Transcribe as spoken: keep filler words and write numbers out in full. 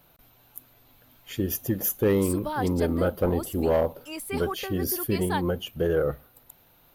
She is still staying in the maternity ward, but she is feeling much better.